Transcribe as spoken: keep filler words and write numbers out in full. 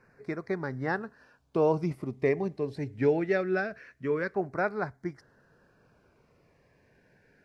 Quiero que mañana todos disfrutemos, entonces yo voy a hablar, yo voy a comprar las pizzas